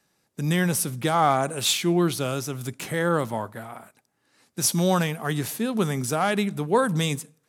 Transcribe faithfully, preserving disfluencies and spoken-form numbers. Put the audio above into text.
The nearness of God assures us of the care of our God. This morning, are you filled with anxiety? The word means